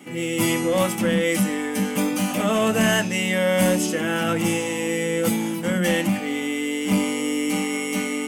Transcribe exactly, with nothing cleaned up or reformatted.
He most praise you. Oh, then the earth shall yield her increase.